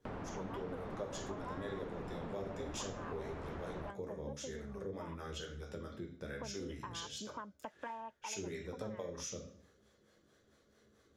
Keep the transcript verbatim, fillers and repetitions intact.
on tuominut kaksikymmentäneljä-vuotiaan vartijan sakkoihin ja vahingonkorvauksiin romaninaisen ja tämän tyttären syrjimisestä. Syrjintätapaus